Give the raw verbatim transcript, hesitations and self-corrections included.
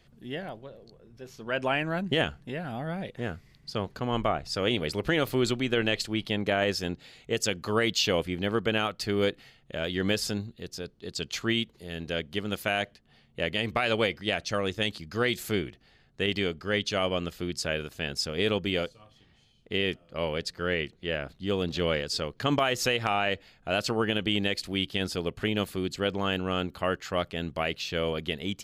Yeah, what, what, this is the Red Lion Run? Yeah. Yeah, all right. Yeah. So come on by. So anyways, Leprino Foods will be there next weekend, guys, and it's a great show. If you've never been out to it, uh, you're missing. It's a it's a treat, and uh, given the fact, yeah, again, by the way, yeah, Charlie, thank you. Great food. They do a great job on the food side of the fence. So it'll be a it oh, it's great. Yeah, you'll enjoy it. So come by, say hi. Uh, that's where we're going to be next weekend. So Leprino Foods, Red Lion Run, Car, Truck, and Bike Show. Again,